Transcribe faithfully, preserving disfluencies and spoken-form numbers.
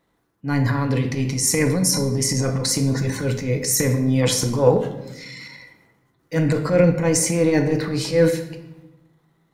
nine hundred eighty-seven, so this is approximately thirty-seven years ago. And the current price area that we have